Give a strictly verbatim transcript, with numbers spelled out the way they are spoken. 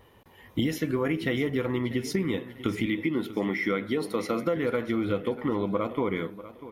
Если говорить о ядерной медицине, то Филиппины с помощью агентства создали радиоизотопную лабораторию.